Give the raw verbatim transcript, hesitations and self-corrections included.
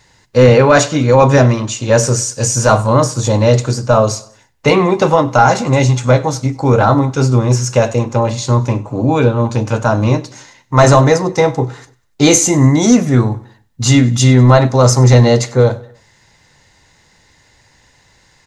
É, eu acho que, obviamente, essas, esses avanços genéticos e tal tem muita vantagem, né? A gente vai conseguir curar muitas doenças que até então a gente não tem cura, não tem tratamento, mas ao mesmo tempo, esse nível de, de manipulação genética